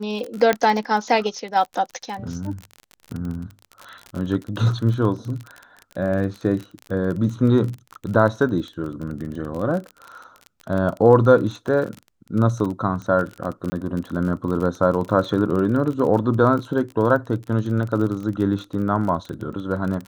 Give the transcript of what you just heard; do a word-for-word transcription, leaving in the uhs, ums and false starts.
dört tane kanser geçirdi, atlattı kendisi. Hı hı. Öncelikle geçmiş olsun. Ee, şey, e, biz şimdi derste de işliyoruz bunu güncel olarak. Ee, orada işte nasıl kanser hakkında görüntüleme yapılır vesaire o tarz şeyler öğreniyoruz ve orada bana sürekli olarak teknolojinin ne kadar hızlı geliştiğinden bahsediyoruz ve hani